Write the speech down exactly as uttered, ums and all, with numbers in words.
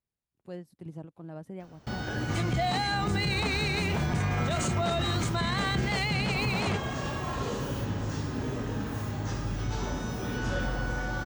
puedes utilizarlo con la base de aguacate.